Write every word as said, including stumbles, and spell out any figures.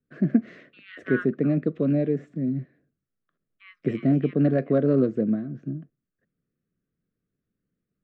Es que se tengan que poner, este, que se tengan que poner de acuerdo los demás, ¿no?